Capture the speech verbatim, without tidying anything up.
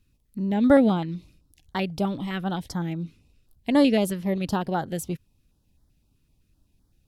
Number one, I don't have enough time. I know you guys have heard me talk about this before.